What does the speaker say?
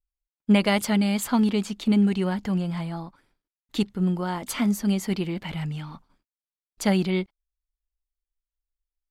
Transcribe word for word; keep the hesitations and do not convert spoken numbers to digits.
내가 전에 성의를 지키는 무리와 동행하여 기쁨과 찬송의 소리를 바라며 저희를